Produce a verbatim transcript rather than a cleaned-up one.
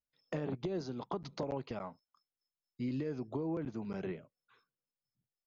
Argaz lqedd tṛuka, yella deg wawal d umerri.